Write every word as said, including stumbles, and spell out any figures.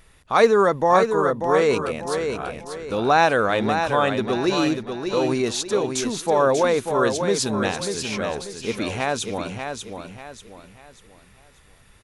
Either a Bark Either or a Bragg, answered I. The latter I'm inclined to believe, though he is still too far away for his mizzenmast to show, if he has one.